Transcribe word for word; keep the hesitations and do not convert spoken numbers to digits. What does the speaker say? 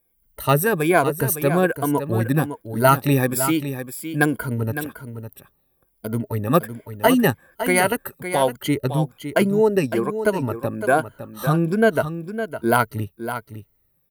ꯊꯥꯖꯕ ꯌꯥꯕ ꯀꯁꯇꯃꯔ ꯑꯃ ꯑꯣꯏꯗꯨꯅ ꯂꯥꯛꯂꯤ ꯍꯥꯏꯕꯁꯤ ꯅꯪ ꯈꯪꯕ ꯅꯠꯇ꯭ꯔꯥ? ꯑꯗꯨꯝ ꯑꯣꯏꯅꯃꯛ, ꯑꯩꯅ ꯀꯌꯥꯔꯛ ꯄꯥꯎ-ꯆꯦ ꯑꯗꯨ ꯑꯩꯉꯣꯟꯗ ꯌꯧꯔꯛꯇꯕ ꯃꯇꯝꯗ ꯍꯪꯗꯨꯅꯗ ꯂꯥꯛꯂꯤ꯫